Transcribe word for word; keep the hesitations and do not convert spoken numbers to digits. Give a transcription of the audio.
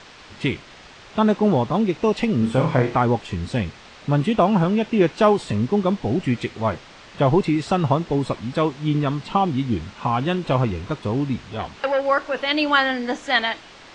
知，但係共和黨亦都稱唔上係大獲全勝。民主黨響一啲嘅州成功咁保住席位，就好似新罕布什爾州現任參議員夏恩就係贏得咗連任。I will work with anyone in the Senate